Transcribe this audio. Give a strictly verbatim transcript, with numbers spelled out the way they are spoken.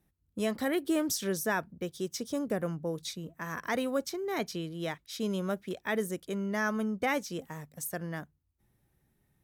Yankari Game Reserve da ke cikin garin Bauchi a arewacin Najeriya shi ne mafi arziƙin namun daji a ƙasar nan.